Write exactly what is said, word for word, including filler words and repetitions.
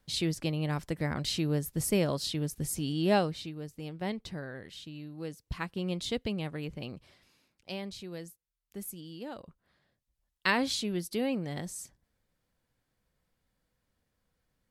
she was getting it off the ground. She was the sales. She was the C E O. She was the inventor. She was packing and shipping everything. And she was the C E O. As she was doing this,